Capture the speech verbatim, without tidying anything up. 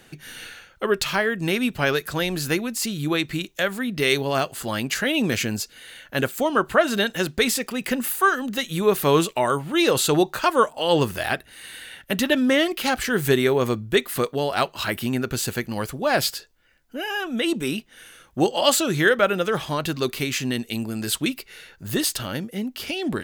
A retired Navy pilot claims they would see U A P every day while out flying training missions, and a former president has basically confirmed that U F Os are real, so we'll cover all of that. And did a man capture video of a Bigfoot while out hiking in the Pacific Northwest? Eh, maybe. We'll also hear about another haunted location in England this week, this time in Cambridge.